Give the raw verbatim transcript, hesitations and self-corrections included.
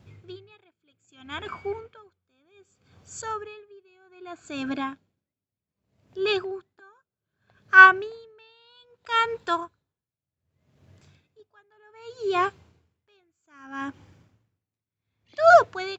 vine a reflexionar junto a ustedes sobre el video de la cebra. ¿Les gustó? A mí me encantó. Y cuando lo veía, pensaba, todo puede